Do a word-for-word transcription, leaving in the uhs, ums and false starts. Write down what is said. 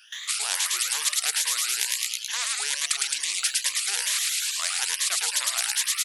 Flash was most excellent eating, halfway between meat and fish. I had it several times.